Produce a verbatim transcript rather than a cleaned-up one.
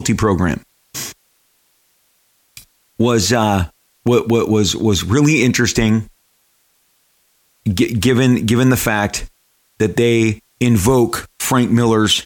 program was uh, what what was was really interesting, g- given given the fact that they invoke Frank Miller's